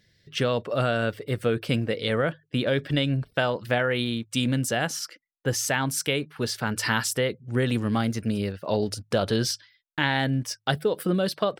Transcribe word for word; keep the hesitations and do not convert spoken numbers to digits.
job of evoking the era. The opening felt very Demons-esque. The soundscape was fantastic, really reminded me of old Dudders. And I thought for the most part,